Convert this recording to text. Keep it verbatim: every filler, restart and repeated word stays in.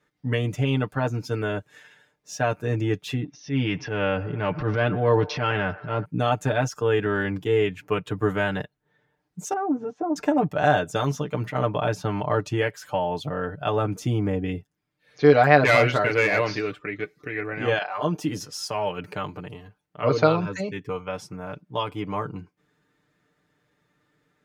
maintain a presence in the South India Sea to, you know, prevent war with China, not not to escalate or engage, but to prevent it. It sounds it sounds kind of bad. Sounds like I'm trying to buy some R T X calls or L M T maybe. Dude, I had a yeah, I was just gonna say L M T looks pretty good, pretty good right now. Yeah, L M T is a solid company. I What's would not L M T? Hesitate to invest in that. Lockheed Martin.